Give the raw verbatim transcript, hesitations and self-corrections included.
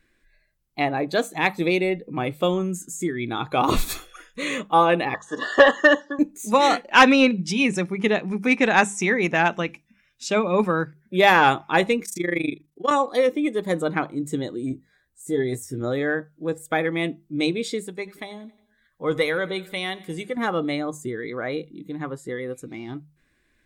And I just activated my phone's Siri knockoff on accident. Well, I mean, geez, if we could if we could ask Siri that, like, show over. Yeah, I think Siri, well, I think it depends on how intimately Siri is familiar with Spider-Man. Maybe she's a big fan, or they're a big fan, because you can have a male Siri, right? You can have a Siri that's a man.